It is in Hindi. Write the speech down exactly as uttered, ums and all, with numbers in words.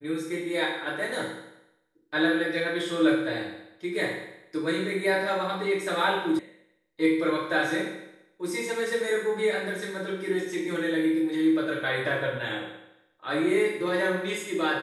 न्यूज के लिए आता है ना, अलग अलग जगह पे शो लगता है, ठीक है। तो वहीं पे गया था, वहां पे एक सवाल पूछा एक प्रवक्ता से। उसी समय से मेरे को भी अंदर से मतलब क्यूरियोसिटी होने लगी कि मुझे भी पत्रकारिता करना है। और ये दो हज़ार उन्नीस की बात